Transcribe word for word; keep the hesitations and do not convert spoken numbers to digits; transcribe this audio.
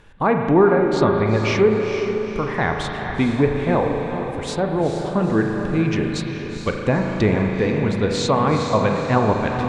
I blurt out something that should, perhaps, be withheld for several hundred pages, but that damn thing was the size of an elephant.